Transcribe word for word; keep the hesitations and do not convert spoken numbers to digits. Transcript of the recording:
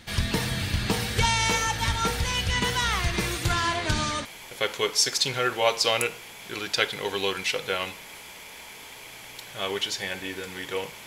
If I put sixteen hundred watts on it, it'll detect an overload and shut down, uh, which is handy. Then we don't